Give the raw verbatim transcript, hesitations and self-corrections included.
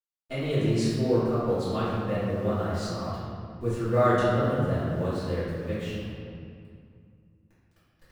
Any of these four couples might have been the one I sought. With regard to none of them was there conviction.